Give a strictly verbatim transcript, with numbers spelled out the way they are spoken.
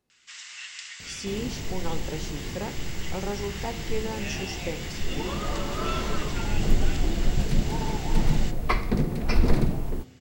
Si ix una altra xifra, el resultat queda en suspens.